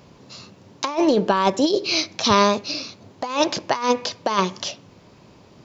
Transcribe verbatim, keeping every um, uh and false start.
Anybody can bank, bank, bank.